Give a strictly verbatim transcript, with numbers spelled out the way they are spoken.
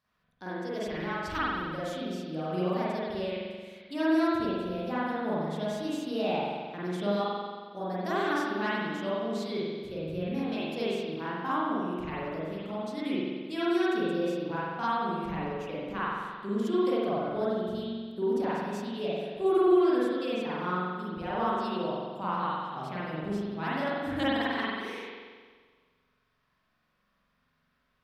呃，这个想要唱名的讯息哦，留在这边。妞妞、甜甜要跟我们说谢谢，他们说我们都好喜欢你们说故事。甜甜妹妹最喜欢包姆与凯罗的天空之旅，妞妞姐姐喜欢包姆与凯罗全套，读书给狗的波尼听，独角仙系列，呼噜呼噜的书店小猫，你不要忘记我（括号好像有不喜欢的）